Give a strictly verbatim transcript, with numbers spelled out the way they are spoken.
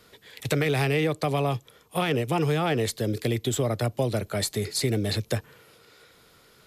Että meillähän ei ole tavallaan aine, vanhoja aineistoja, mitkä liittyy suoraan tähän poltergeistiin siinä mielessä, että